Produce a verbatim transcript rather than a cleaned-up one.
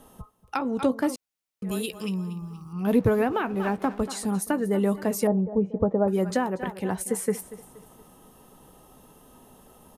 Ho avuto occasione di, mhmm, riprogrammarlo. In realtà poi ci sono state delle occasioni in cui si poteva viaggiare perché la stessa es